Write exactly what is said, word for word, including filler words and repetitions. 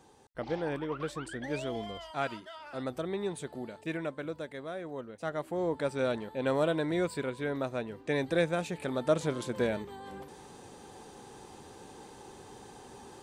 Campeones de League of Legends en diez segundos. Ahri. Al matar minions se cura. Tira una pelota que va y vuelve. Saca fuego que hace daño. Enamora enemigos y recibe más daño. Tiene tres dashes que al matar se resetean.